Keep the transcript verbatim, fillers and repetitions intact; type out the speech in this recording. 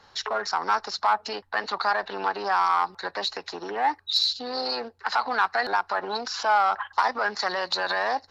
școli sau în alte spații pentru care primăria plătește chirie și fac un apel la părinți să aibă înțelegere